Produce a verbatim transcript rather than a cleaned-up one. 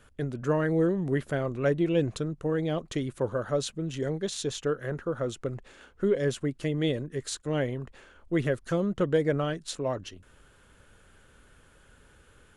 In the drawing room we found Lady Linton pouring out tea for her husband's youngest sister and her husband, who, as we came in, exclaimed, "We have come to beg a night's lodging."